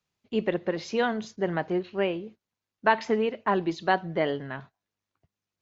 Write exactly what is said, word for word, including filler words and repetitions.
I per pressions del mateix rei va accedir al bisbat d'Elna.